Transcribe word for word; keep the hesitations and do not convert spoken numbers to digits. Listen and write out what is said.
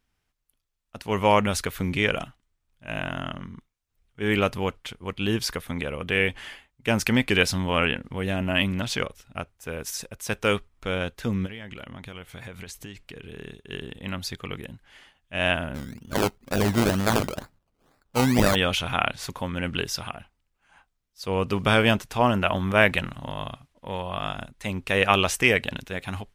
att vår vardag ska fungera. Eh, vi vill att vårt, vårt liv ska fungera, och det är ganska mycket det som vår, vår hjärna ägnar sig åt. Att, att sätta upp eh, tumregler, man kallar det för heuristiker i, i, inom psykologin. Eh, eller renvärde. Om jag gör så här så kommer det bli så här. Så då behöver jag inte ta den där omvägen och, och tänka i alla stegen, utan jag kan hoppa